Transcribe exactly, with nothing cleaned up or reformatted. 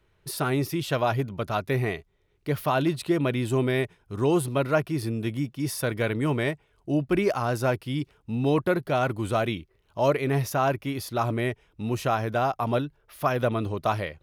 سائنسی شواہد بتاتے ہیں کہ فالج کے مریضوں میں روزمرہ کی زندگی کی سرگرمیوں میں اوپری اعضاء کی موٹر کارگزاری اور انحصار کی اصلاح میں مشاہدہ عمل فائدہ مند ہوتا ہے۔